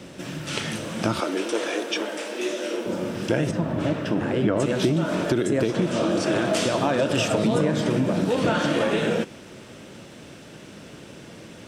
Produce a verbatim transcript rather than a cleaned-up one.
Den kann ich nicht, der hat schon. Nein, der hat schon. Nein, ja, das Ding, der Deckel. Ja, ah, ja, das ist vorbei. Die erste Stunde.